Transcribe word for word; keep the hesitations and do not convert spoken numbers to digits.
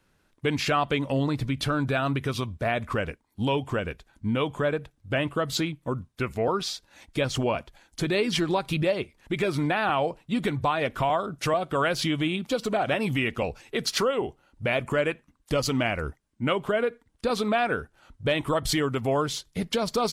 Been shopping only to be turned down because of bad credit, low credit, no credit, bankruptcy, or divorce? Guess what? Today's your lucky day, because now you can buy a car, truck, or S U V, just about any vehicle. It's true. Bad credit doesn't matter. No credit doesn't matter. Bankruptcy or divorce, it just doesn't